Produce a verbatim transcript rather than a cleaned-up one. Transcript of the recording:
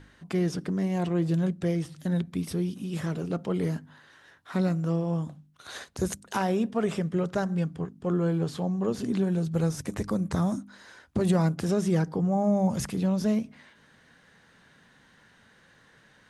que eso que me arrodillo en el, pez- en el piso y, y jaras la polea, jalando. Entonces, ahí, por ejemplo, también por, por lo de los hombros y lo de los brazos que te contaba, pues yo antes hacía como, es que yo no sé,